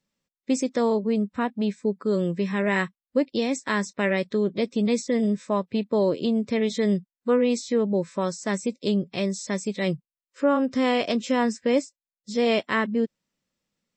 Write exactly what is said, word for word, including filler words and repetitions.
Visitor will pass Phukung Vihara, which is a spiritual destination for people in Theravada, very suitable for sightseeing and sightseeing. From the entrance gate, there are beautiful